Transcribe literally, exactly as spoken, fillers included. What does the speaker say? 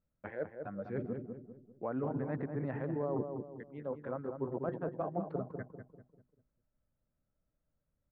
بحب لما سافر وقال لهم هناك الدنيا حلوه وجميله والكلام ده كله. مشهد بقى مطرب